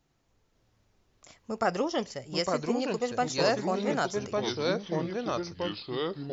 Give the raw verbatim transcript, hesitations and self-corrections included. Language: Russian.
мы подружимся если ты мне купишь большой айфон двенадцатый